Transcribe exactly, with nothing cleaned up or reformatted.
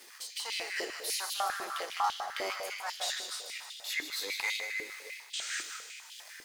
survived in modern day elections. She was engaged.